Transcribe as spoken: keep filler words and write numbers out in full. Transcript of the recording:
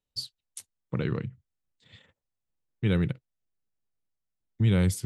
Por ahí voy. Mira, mira. Mira, este